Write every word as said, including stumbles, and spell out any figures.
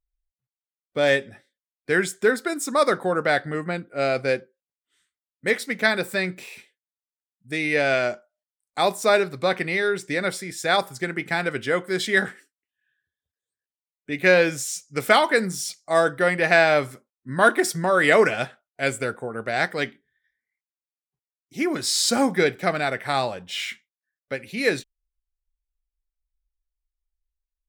But there's there's been some other quarterback movement uh, that makes me kind of think the uh, outside of the Buccaneers, the N F C South is going to be kind of a joke this year. Because the Falcons are going to have Marcus Mariota as their quarterback. Like, he was so good coming out of college, but he is